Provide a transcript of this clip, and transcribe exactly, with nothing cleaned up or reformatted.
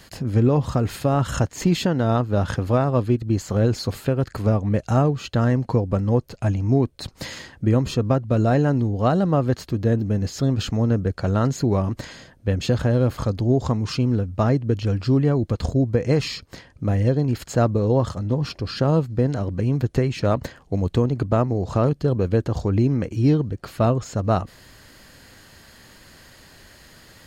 ולא חלפה חצי שנה והחברה הערבית בישראל סופרת כבר מאה ושתיים קורבנות אלימות. ביום שבת בלילה נורה למוות סטודנט בן עשרים ושמונה בקלנסווה. בהמשך הערב חדרו חמושים לבית בג'לג'וליה ופתחו באש. מהירי נפצע באורח אנוש תושב בן ארבעים ותשע ומותו נקבע מאוחר יותר בבית החולים מאיר בכפר סבא.